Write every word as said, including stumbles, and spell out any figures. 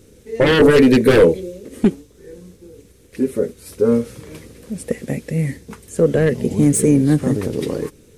All ready to go. Different stuff. What's that back there? So dark you can't see nothing. Probably has a light.